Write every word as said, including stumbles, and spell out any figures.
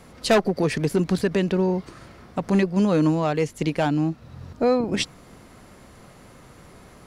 Ceau cu coșurile sunt puse pentru a pune gunoi, nu? Ale strica, nu?